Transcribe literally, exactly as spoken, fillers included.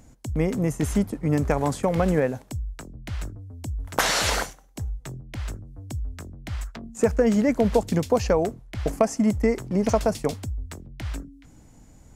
mais nécessite une intervention manuelle. Certains gilets comportent une poche à eau pour faciliter l'hydratation.